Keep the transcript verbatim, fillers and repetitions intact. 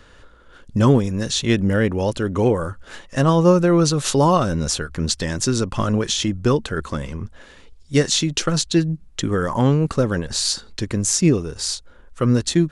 knowing that she had married Walter Gore, and although there was a flaw in the circumstances upon which she built her claim, yet she trusted to her own cleverness to conceal this from the two